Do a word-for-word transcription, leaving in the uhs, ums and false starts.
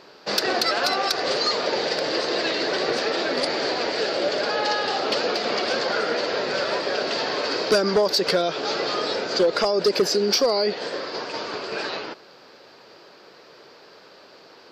Ben Botica to a Carl Dickinson try.